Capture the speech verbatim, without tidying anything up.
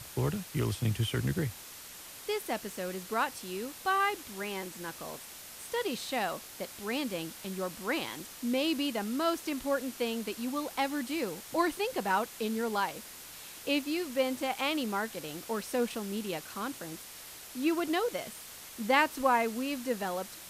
Florida, you're listening to a certain degree. This episode is brought to you by Brand Knuckles. Studies show that branding and your brand may be the most important thing that you will ever do or think about in your life. If you've been to any marketing or social media conference, you would know this. That's why we've developed